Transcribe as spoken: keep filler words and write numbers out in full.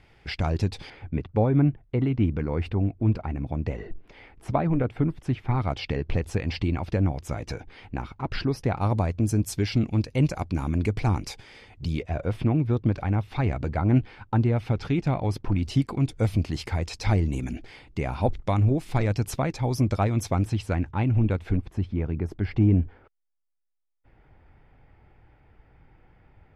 Gestaltet mit Bäumen, L E D-Beleuchtung und einem Rondell. zweihundertfünfzig Fahrradstellplätze entstehen auf der Nordseite. Nach Abschluss der Arbeiten sind Zwischen- und Endabnahmen geplant. Die Eröffnung wird mit einer Feier begangen, an der Vertreter aus Politik und Öffentlichkeit teilnehmen. Der Hauptbahnhof feierte zweitausenddreiundzwanzig sein hundertfünfzigjähriges Bestehen.